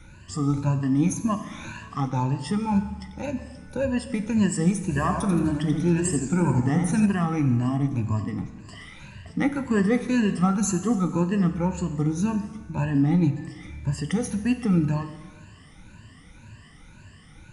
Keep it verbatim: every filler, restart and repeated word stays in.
što do tada nismo, a da li ćemo? E, to je već pitanje za isti datum, znači trideset prvog decembra, ali naredne godine. Nekako je dve hiljade dvadeset druga godina prošla brzo, barem meni, pa se često pitam da